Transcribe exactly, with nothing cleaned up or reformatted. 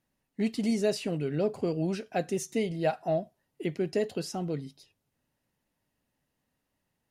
L'utilisation de l'ocre rouge attestée il y a ans est peut-être symbolique.